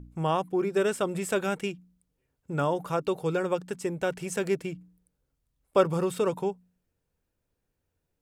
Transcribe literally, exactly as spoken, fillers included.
मां पूरी तरह समुझी सघां थी। नओं खातो खोलण वक़्ति चिंता थी सघे थी, पर भरोसो रखो।